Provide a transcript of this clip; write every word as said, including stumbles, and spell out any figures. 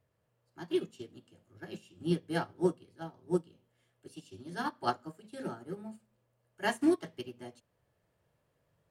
Смотри учебники, окружающий мир, биология, зоология, посещение зоопарков и террариумов, просмотр передач